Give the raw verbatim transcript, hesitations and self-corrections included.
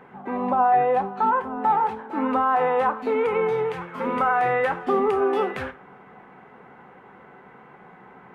Maya, Maya, Maya.